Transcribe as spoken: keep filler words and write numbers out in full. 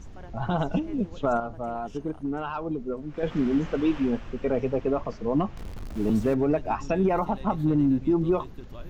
ففكره ان انا احاول فودافون كاش من لسه بيجي افتكرها كده كده خسرانه، لان زي بقول لك احسن لي اروح اسحب من الفيوم دي